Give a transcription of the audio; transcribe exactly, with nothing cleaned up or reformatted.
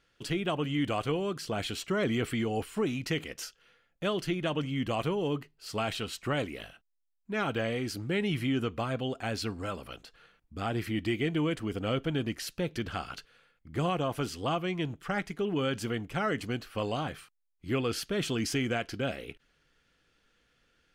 ltw.org slash Australia for your free tickets. ltw.org slash Australia. Nowadays, many view the Bible as irrelevant, but if you dig into it with an open and expectant heart, God offers loving and practical words of encouragement for life. You'll especially see that today